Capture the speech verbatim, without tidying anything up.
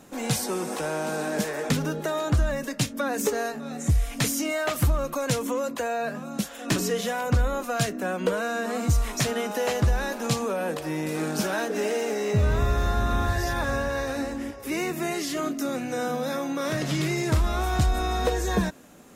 Me soltar, tudo tão doido que passa. E se eu for quando eu voltar, você já não vai tá mais, sem nem ter dado adeus, adeus. Olha, viver junto não é uma de